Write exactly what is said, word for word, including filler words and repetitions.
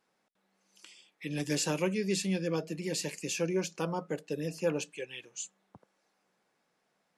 En el desarrollo y diseño de baterías y accesorios Tama pertenece a los pioneros.